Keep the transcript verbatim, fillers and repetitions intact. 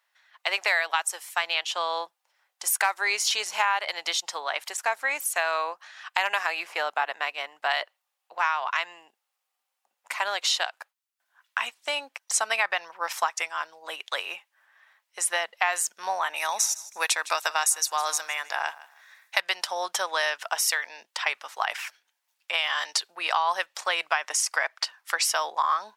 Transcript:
I think there are lots of financial discoveries she's had in addition to life discoveries. So I don't know how you feel about it, Megan, but wow, I'm kind of like shook. I think something I've been reflecting on lately is that as millennials, which are both of us as well as Amanda, have been told to live a certain type of life. And we all have played by the script for so long